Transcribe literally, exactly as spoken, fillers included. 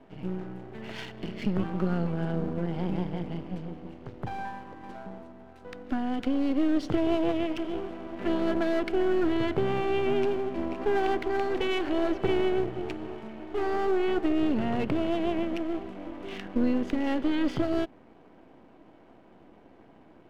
if you go away. But if you stay, I'll make you a day like no day has been. There will be a day we'll set the sun.